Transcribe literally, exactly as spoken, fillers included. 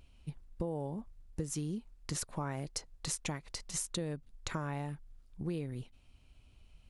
bore, busy, disquiet, distract, disturb, tire, weary.